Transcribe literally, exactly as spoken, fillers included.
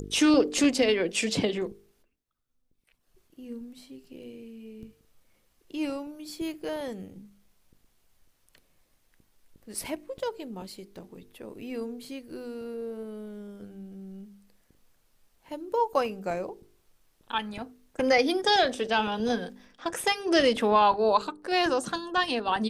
주, 주재료, 주재료. 이 음식의 이 음식은 그 세부적인 맛이 있다고 했죠. 이 음식은 햄버거인가요? 아니요. 근데 힌트를 주자면은 학생들이 좋아하고 학교에서 상당히 많이